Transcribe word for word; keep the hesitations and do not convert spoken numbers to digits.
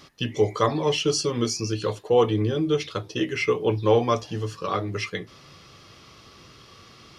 Die Programmausschüsse müssen sich auf koordinierende strategische und normative Fragen beschränken.